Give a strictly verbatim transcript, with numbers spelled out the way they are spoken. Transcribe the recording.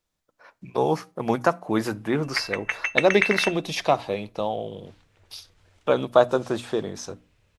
Nossa, é muita coisa, Deus do céu. Ainda bem que eu não sou muito de café, então pra- não faz tanta diferença.